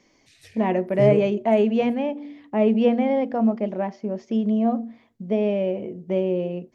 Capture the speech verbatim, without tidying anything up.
Claro, pero ahí, Pero ahí ahí viene, ahí viene como que el raciocinio de, de